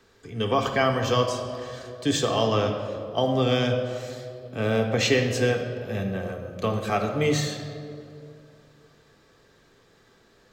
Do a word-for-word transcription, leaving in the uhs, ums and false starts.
in de wachtkamer zat tussen alle andere uh, patiënten en uh, dan gaat het mis.